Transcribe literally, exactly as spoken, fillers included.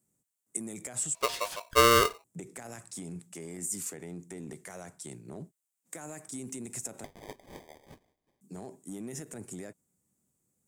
en el caso de cada quien, que es diferente el de cada quien, ¿no? Cada quien tiene que estar tranquilo, ¿no? Y en esa tranquilidad